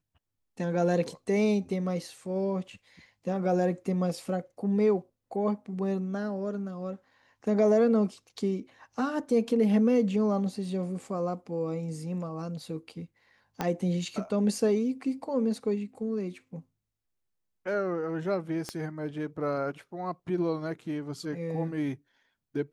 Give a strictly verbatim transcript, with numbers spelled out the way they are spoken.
Tem a galera que tem, tem mais forte. Tem a galera que tem mais fraco. Comeu, corre pro banheiro na hora, na hora. Tem a galera não, que, que... Ah, tem aquele remedinho lá, não sei se já ouviu falar, pô, a enzima lá, não sei o quê. Aí tem gente que Ah, toma isso aí e que come as coisas com leite, pô. é, eu, eu já vi esse remédio aí pra, tipo uma pílula, né, que você É, come